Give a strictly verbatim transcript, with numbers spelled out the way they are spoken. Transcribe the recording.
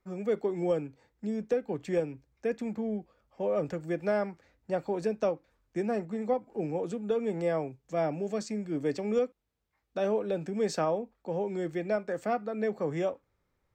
hướng về cội nguồn như Tết cổ truyền, Tết Trung thu, Hội ẩm thực Việt Nam, Nhạc hội dân tộc tiến hành quyên góp ủng hộ giúp đỡ người nghèo và mua vaccine gửi về trong nước. Đại hội lần thứ mười sáu của Hội người Việt Nam tại Pháp đã nêu khẩu hiệu